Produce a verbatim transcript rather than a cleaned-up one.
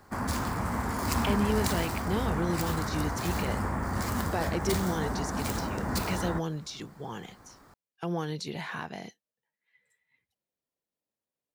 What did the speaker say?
And he was like, no, I really wanted you to take it, but I didn't want to just give it to you because I wanted you to want it. I wanted you to have it.